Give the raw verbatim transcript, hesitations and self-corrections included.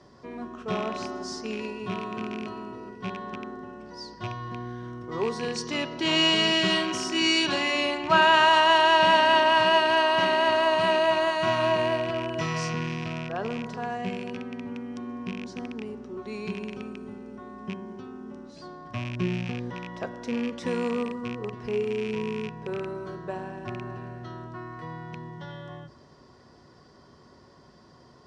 Across the seas, roses dipped in sealing wax, valentines and maple leaves tucked into a paper bag.